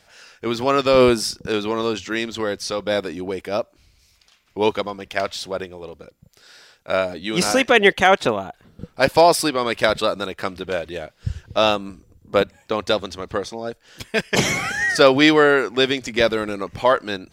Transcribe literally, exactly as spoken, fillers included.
It was one of those. It was one of those dreams where it's so bad that you wake up. Woke up on my couch sweating a little bit. Uh, you you sleep I, on your couch a lot. I fall asleep on my couch a lot, and then I come to bed. Yeah, um, but don't delve into my personal life. So we were living together in an apartment